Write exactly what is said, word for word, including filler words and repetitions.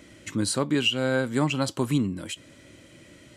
sobie, że wiąże nas powinność.